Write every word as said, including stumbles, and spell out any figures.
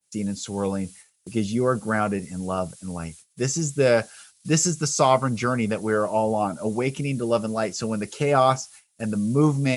and swirling, because you are grounded in love and light. This is the this is the sovereign journey that we're all on, awakening to love and light. So when the chaos and the movement